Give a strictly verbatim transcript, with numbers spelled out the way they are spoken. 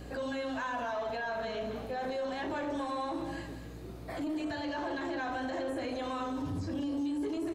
Kung ngayong araw, grabe, grabe yung effort mo. Hindi talaga ako nahirapan dahil sa inyo, ma'am.